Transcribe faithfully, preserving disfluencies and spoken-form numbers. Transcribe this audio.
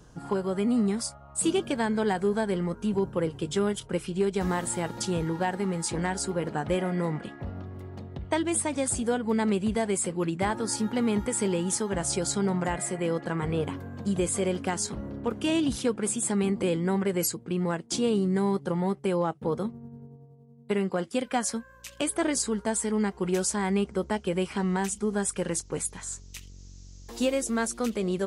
Juego de niños. Sigue quedando la duda del motivo por el que George prefirió llamarse Archie en lugar de mencionar su verdadero nombre. Tal vez haya sido alguna medida de seguridad o simplemente se le hizo gracioso nombrarse de otra manera, y de ser el caso, ¿por qué eligió precisamente el nombre de su primo Archie y no otro mote o apodo? Pero en cualquier caso, esta resulta ser una curiosa anécdota que deja más dudas que respuestas. ¿Quieres más contenido?